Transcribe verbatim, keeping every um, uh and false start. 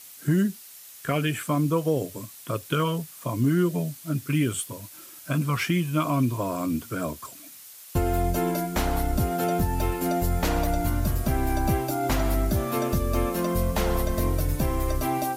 Hu kan ich van der Rohre, dat Dörr, Vermürer und Pliester und verschiedene andere Handwerker.